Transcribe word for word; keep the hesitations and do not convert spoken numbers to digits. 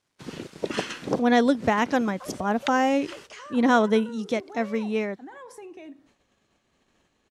when I look back on my Spotify, you know how they you get every year. And then I was thinking,